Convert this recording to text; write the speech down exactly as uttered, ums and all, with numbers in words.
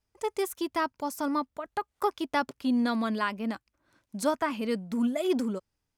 त त्यस किताब पसलमा पटक्क किताब किन्न मन लागेन। जता हेऱ्यो धुलै धुलो!